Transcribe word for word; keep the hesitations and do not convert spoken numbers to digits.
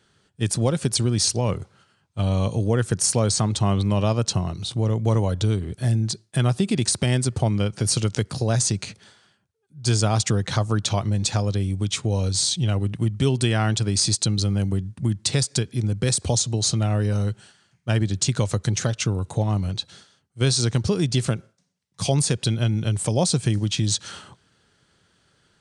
It's what if it's really slow? Uh, or what if it's slow sometimes, not other times? What what do I do? And and I think it expands upon the, the sort of the classic disaster recovery type mentality, which was, you know, we'd, we'd build D R into these systems and then we'd, we'd test it in the best possible scenario, maybe to tick off a contractual requirement, versus a completely different concept and, and, and philosophy, which is